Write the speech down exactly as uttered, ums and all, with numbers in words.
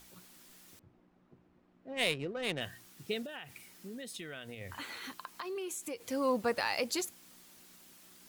Hey, Elena, you came back. We missed you around here. I missed it too, but I just